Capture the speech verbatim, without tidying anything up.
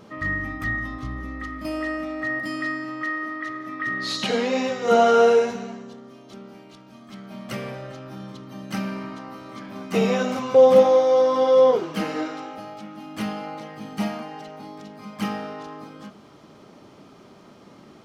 Streamline in the morning.